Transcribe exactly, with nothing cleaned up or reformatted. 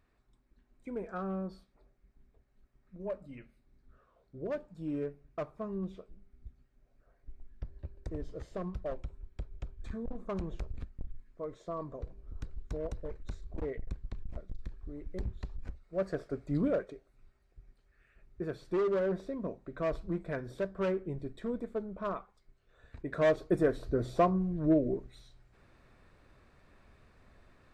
You may ask, what if? What if a function is a sum of two functions? For example, four x squared plus three x. What is the derivative? It is still very simple because we can separate into two different parts because it is the sum rules.